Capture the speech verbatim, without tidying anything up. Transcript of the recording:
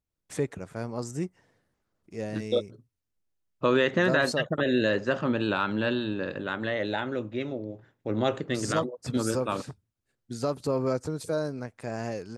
فكرة، فاهم قصدي يعني. بالظبط. هو بيعتمد على فبص... الزخم الزخم اللي عاملاه اللي عاملاه اللي عامله الجيم و- والماركتنج اللي عامله بالظبط الجيم بيطلع. بالظبط بالظبط هو بيعتمد فعلا انك ه-